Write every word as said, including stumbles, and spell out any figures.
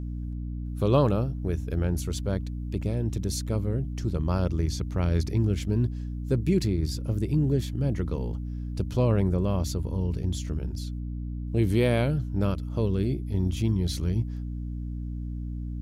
Valona, with immense respect, began to discover, to the mildly surprised Englishman, the beauties of the English madrigal, deploring the loss of old instruments. Rivière, not wholly ingeniously,